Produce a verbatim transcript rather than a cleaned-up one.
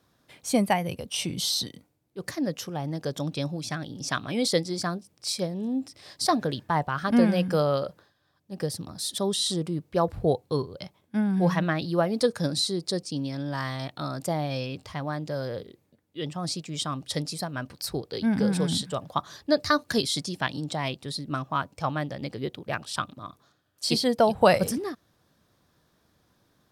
现在的一个趋势。有看得出来那个中间互相影响吗？因为神之乡前上个礼拜吧，他的那个、嗯、那个什么收视率飙破二、欸嗯、我还蛮意外，因为这可能是这几年来呃在台湾的原创戏剧上成绩算蛮不错的一个收视状况、嗯嗯、那它可以实际反映在就是漫画条漫的那个阅读量上吗？其实都会、哦、真的